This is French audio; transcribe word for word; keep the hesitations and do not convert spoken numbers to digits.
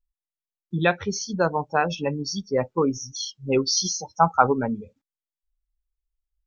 Il apprécie davantage la musique et la poésie, mais aussi certains travaux manuels.